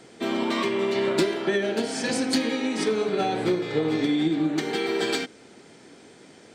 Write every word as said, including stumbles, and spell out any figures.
The bare necessities of life will come to you.